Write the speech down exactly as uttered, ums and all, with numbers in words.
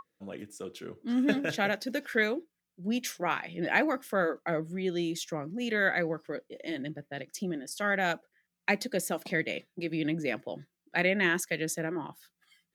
I'm like, it's so true. Mm-hmm. Shout out to the crew. We try. And I work for a really strong leader. I work for an empathetic team in a startup. I took a self-care day. I'll give you an example. I didn't ask. I just said I'm off.